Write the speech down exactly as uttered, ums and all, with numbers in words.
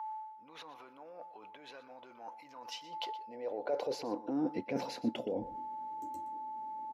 Nous en venons aux deux amendements identiques numéros quatre cent un et quatre cent trois.